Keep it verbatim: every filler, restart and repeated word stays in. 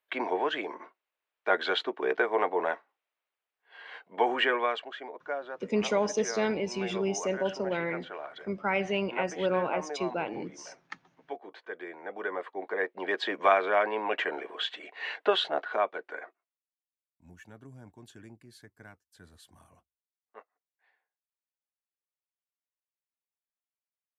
kým hovořím, tak zastupujete ho nebo ne? Bohužel vás musím odkázat. The control system is usually simple to learn, comprising as little as two buttons. Pokud tedy nebudeme v konkrétní věci vázáním mlčenlivostí. To snad chápete. Muž na druhém konci linky se krátce zasmál.